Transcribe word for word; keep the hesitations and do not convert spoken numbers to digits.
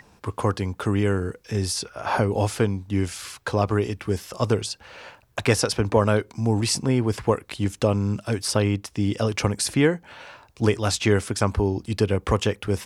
recording career is how often you've collaborated with others. I guess that's been borne out more recently with work you've done outside the electronic sphere. Late last year, for example, you did a project with